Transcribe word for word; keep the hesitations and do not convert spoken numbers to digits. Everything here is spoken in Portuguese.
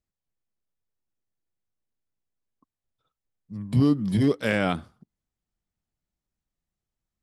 Bu- bu- É.